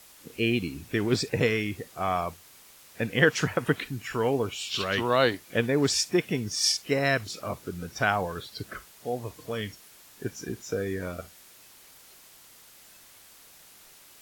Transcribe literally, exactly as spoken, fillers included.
eighty, there was a uh, an air traffic controller strike, strike, and they were sticking scabs up in the towers to call the planes. It's it's a uh,